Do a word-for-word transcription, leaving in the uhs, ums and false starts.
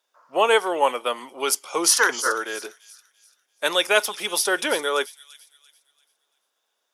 one every one of them was post-converted. Sure, sure. And, like, that's what people started doing. They're like,